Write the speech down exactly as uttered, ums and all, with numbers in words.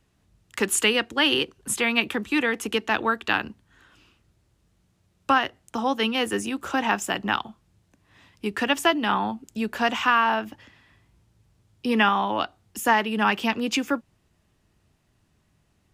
could stay up late staring at your computer to get that work done. But the whole thing is, is you could have said no. You could have said no. You could have, you know, said, you know, I can't meet you for